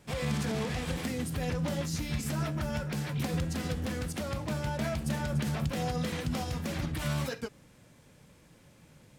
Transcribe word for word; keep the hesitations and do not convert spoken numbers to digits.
Angel, everything's better when she's around. Can't wait till the parents go out of town. I fell in love with a girl at the